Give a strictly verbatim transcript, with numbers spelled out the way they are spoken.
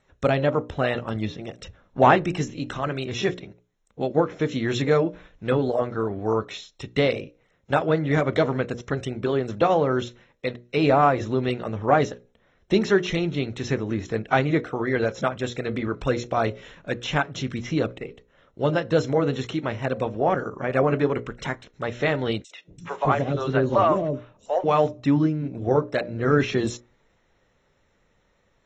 but I never plan on using it. Why? Because the economy is shifting. What worked fifty years ago no longer works today. Not when you have a government that's printing billions of dollars and A I is looming on the horizon. Things are changing, to say the least, and I need a career that's not just going to be replaced by a Chat G P T update. One that does more than just keep my head above water, right? I want to be able to protect my family, provide for those I love, all while doing work that nourishes